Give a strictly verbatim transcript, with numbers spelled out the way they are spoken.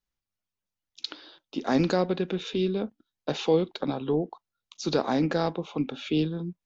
Die Eingabe der Befehle erfolgt analog zu der Eingabe von Befehlen